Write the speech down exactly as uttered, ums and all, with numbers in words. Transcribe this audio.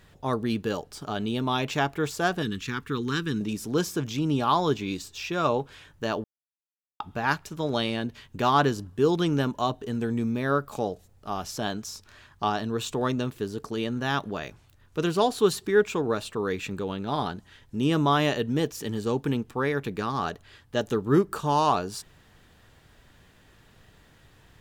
are rebuilt. Uh, Nehemiah chapter seven and chapter eleven, these lists of genealogies show that back to the land, God is building them up in their numerical uh, sense uh, and restoring them physically in that way. But there's also a spiritual restoration going on. Nehemiah admits in his opening prayer to God that the root cause